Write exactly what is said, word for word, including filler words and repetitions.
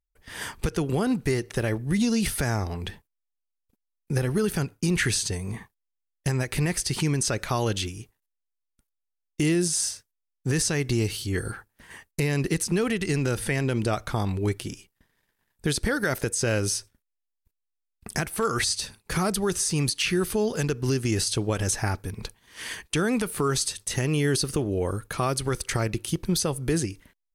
But the one bit that I really found that I really found interesting and that connects to human psychology is this idea here. And it's noted in the fandom dot com wiki. There's a paragraph that says, "At first, Codsworth seems cheerful and oblivious to what has happened. During the first ten years of the war, Codsworth tried to keep himself busy,